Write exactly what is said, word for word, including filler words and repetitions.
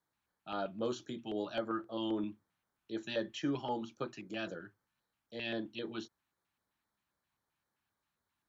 uh, most people will ever own if they had two homes put together. And it was